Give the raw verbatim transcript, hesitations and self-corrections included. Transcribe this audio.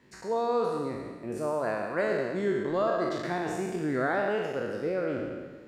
It's closed, and, you, and it's all that red, weird blood that you kind of see through your eyelids, but it's very